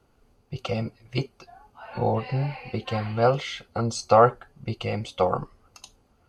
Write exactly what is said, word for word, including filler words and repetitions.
became Wit, Warden became Welsh, and Stark became Storm.